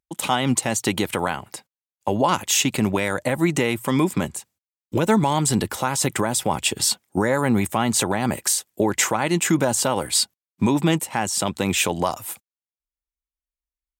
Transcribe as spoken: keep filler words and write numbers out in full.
time-tested gift around. A watch she can wear every day for movement. Whether mom's into classic dress watches, rare and refined ceramics, or tried-and-true bestsellers, Movement has something she'll love.